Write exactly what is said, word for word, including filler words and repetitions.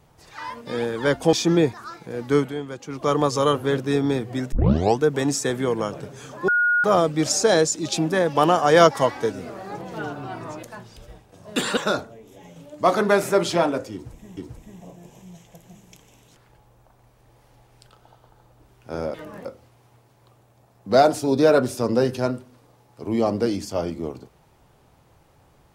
Ee, ve komşumu e, dövdüğüm ve çocuklarıma zarar verdiğimi bildiğim halde beni seviyorlardı. O da bir ses içimde bana ayağa kalk dedi. Bakın ben size bir şey anlatayım. Ee, ben Suudi Arabistan'dayken rüyamda İsa'yı gördüm.